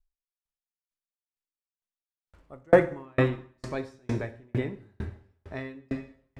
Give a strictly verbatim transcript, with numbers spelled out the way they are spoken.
I've dragged my space thing back in again, and